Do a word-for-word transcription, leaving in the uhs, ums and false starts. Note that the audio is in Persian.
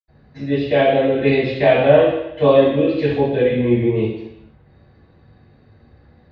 دیدش کردن و لهش کردن تا امروز که خب دارید میبینید.